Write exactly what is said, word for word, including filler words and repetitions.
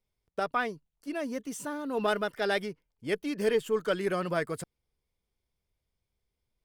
तपाईँ किन यति सानो मर्मतका लागि यति धेरै शुल्क लिइरहनुभएको छ?